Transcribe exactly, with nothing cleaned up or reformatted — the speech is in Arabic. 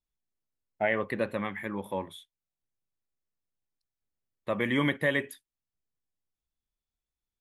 ايوه كده تمام، حلو خالص. طب اليوم التالت؟